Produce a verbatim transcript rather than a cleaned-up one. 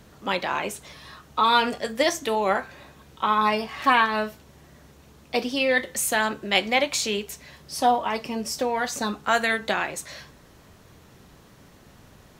my dies. On this door, I have adhered some magnetic sheets so I can store some other dies.